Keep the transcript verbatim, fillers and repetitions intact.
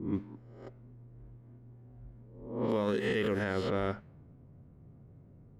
Well, they don't have, uh...